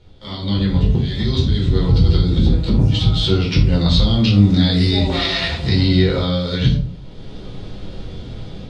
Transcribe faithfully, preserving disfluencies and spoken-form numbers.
Anoniem появился в, в, в, с Джулианом Ассанжем и, и